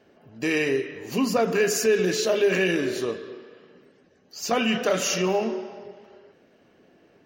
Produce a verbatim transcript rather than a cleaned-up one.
de vous adresser les chaleureuses salutations